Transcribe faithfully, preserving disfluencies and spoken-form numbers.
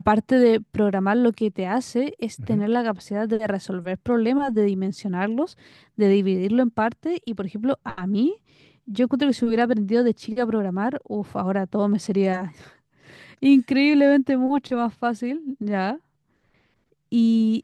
Parte de programar, lo que te hace es Ujú. tener la capacidad de resolver problemas, de dimensionarlos, de dividirlo en partes. Y por ejemplo, a mí, yo encuentro que si hubiera aprendido de chica a programar, uff, ahora todo me sería increíblemente mucho más fácil, ¿ya? Y